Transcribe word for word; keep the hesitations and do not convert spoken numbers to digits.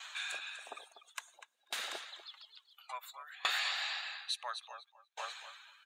Muffler. Spark, spark, spark, spark.